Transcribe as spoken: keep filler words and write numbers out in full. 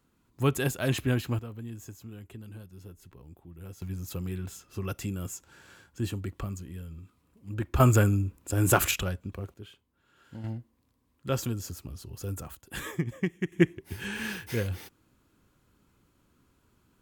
Wollte es erst einspielen, habe ich gemacht, aber wenn ihr das jetzt mit euren Kindern hört, ist halt super uncool. Da hörst du, wie so zwei Mädels, so Latinas, sich um Big Pun so ihren, um Big Pun seinen, seinen Saft streiten praktisch. Mhm. Lassen wir das jetzt mal so, sein Saft. Ja.